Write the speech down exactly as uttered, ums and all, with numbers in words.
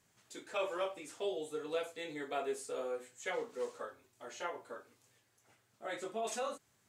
to cover up these holes that are left in here by this uh, shower door curtain, or shower curtain. Alright, so Paul, tell us